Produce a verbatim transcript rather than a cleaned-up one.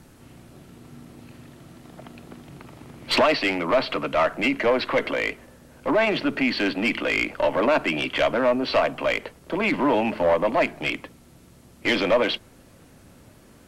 Slicing the rest of the dark meat goes quickly. Arrange the pieces neatly, overlapping each other on the side plate, to leave room for the light meat. Here's another